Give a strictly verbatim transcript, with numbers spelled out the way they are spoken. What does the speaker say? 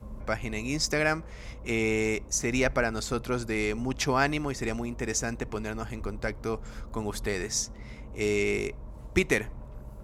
página en Instagram. Eh, sería para nosotros de mucho ánimo y sería muy interesante ponernos en contacto con ustedes. Eh, Peter,